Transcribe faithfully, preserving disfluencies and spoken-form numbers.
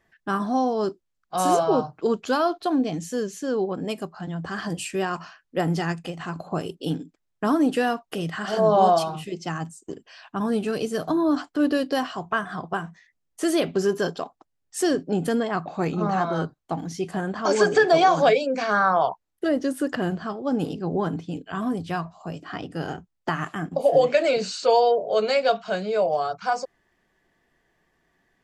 然后其实我、哦、我主要重点是是我那个朋友他很需要人家给他回应，然后你就要给他很多情绪价值、哦、然后你就一直哦对对对好棒好棒，其实也不是这种，是你真的要回应他的东西、嗯、可能他问你、哦、是真的要回应他哦。对，就是可能他问你一个问题，然后你就要回他一个答案。我我跟你说我那个朋友啊，他说